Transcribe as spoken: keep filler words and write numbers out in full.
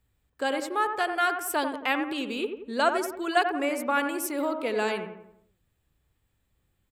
करिश्मा तन्नाक सङ्ग M T V love स्कूलक मेजबानी सेहो कयलनि।